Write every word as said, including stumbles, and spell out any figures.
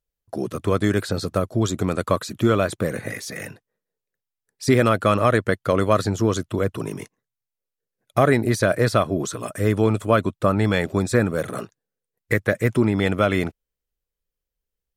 kuuta tuhatyhdeksänsataakuusikymmentäkaksi työläisperheeseen. Siihen aikaan Ari-Pekka oli varsin suosittu etunimi. Arin isä Esa Huusela ei voinut vaikuttaa nimeen kuin sen verran, että etunimien väliin